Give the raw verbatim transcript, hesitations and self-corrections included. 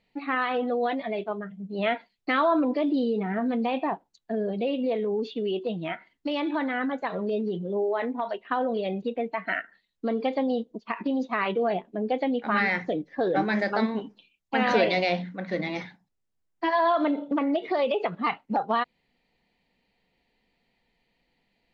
ชายล้วนอะไรประมาณเนี้ยนะว่ามันก็ดีนะมันได้แบบเออได้เรียนรู้ชีวิตอย่างเงี้ยไม่งั้นพอน้ามาจากโรงเรียนหญิงล้วนพอไปเข้าโรงเรียนที่เป็นสหมันก็จะมีชะที่มีชายด้วยอ่ะมันก็จะมีความทำไมอ่ะเขินเขิแล้นวมันจะต้องบางทีมัใช่นเขินยังไงมันเขินยังไงเออมันมันไม่เคยได้สัมผัสแบบว่า